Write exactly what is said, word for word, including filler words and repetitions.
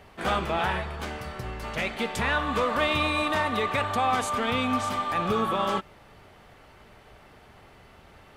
Come back, take your tambourine and your guitar strings and move on.